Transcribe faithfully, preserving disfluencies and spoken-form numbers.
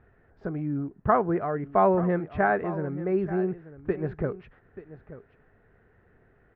Some of you probably already follow him. Chad is an amazing fitness coach.